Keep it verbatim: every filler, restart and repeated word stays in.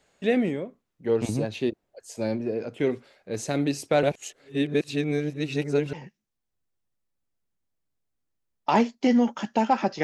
Bilemiyor. Hı Görsel hı. yani şey açısından yani bir atıyorum e, sen bir sperm ve şeyin相手の方がはち